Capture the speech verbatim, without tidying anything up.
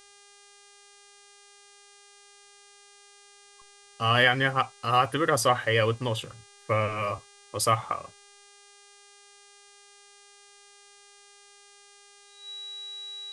اه يعني ه- هعتبرها صح، هي و12 ف فصح آه.